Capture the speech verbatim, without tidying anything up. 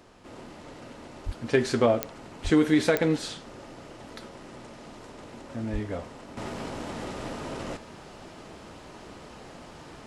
It takes about two or three seconds, and there you go.